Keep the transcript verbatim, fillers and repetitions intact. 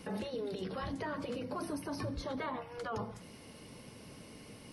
Bimbi, guardate che cosa sta succedendo!